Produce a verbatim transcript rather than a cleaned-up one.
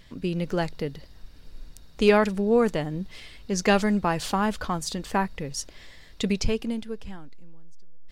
be neglected. The art of war, then, is governed by five constant factors, to be taken into account in one's deliberation.